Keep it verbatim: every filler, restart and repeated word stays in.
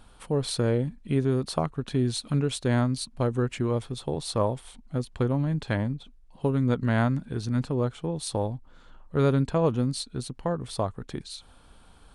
For say, either that Socrates understands by virtue of his whole self, as Plato maintained, holding that man is an intellectual soul, or that intelligence is a part of Socrates.